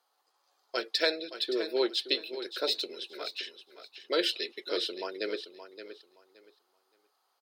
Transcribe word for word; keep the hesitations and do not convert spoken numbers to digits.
I tend to avoid speaking to customers much, mostly because of my limited